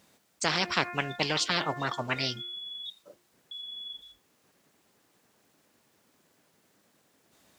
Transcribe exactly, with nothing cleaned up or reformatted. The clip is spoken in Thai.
จะให้ผักมันเป็นรสชาติออกมาของมันเอง